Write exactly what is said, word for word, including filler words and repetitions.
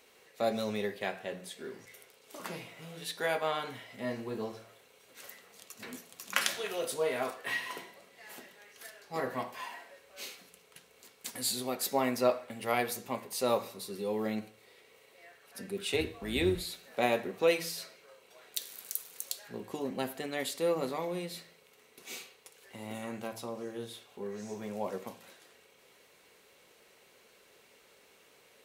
five millimeter cap head screw. Okay, and you just grab on and wiggle. And wiggle its way out. Water pump. This is what splines up and drives the pump itself. This is the O-ring. It's in good shape. Reuse. Bad, replace. A little coolant left in there still, as always. And that's all there is for removing a water pump.